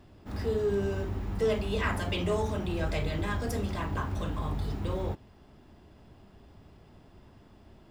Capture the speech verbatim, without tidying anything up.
คือเดือนนี้อาจจะเป็นโดคนเดียวแต่เดือนหน้าก็จะมีการปรับคนออกอีกโด